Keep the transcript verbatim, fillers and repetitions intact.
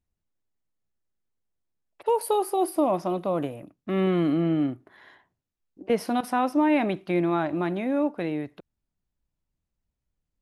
そうそうそうそう、その通り。うんうん。で、そのサウスマイアミっていうのは、まあ、ニューヨークで言うと、